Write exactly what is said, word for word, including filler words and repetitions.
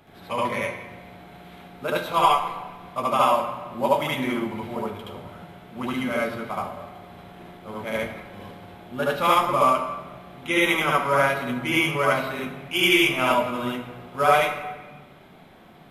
Okay, let's talk about what we do before the tour, what you guys have followed. Okay? Let's talk about getting enough rest and being rested, eating healthily, right?